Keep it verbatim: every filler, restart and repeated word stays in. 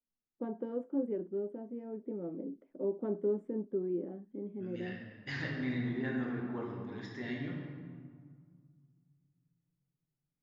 ¿Cuántos conciertos has ido últimamente? ¿O cuántos en tu vida en Mira, general? mira, en mi vida no recuerdo, pero este año